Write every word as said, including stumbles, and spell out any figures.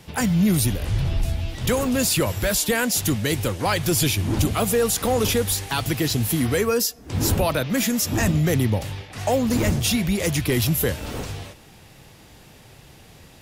and New Zealand. Don't miss your best chance to make the right decision to avail scholarships, application fee waivers, spot admissions and many more. Only at G B Education Fair.